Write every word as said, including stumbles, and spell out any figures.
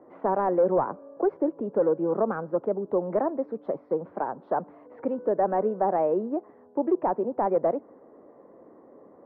Sarah Leroy. Questo è il titolo di un romanzo che ha avuto un grande successo in Francia, scritto da Marie Vareille, pubblicato in Italia da